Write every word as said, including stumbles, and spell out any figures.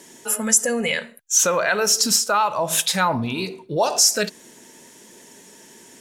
from Estonia. So Alice, to start off, tell me, what's that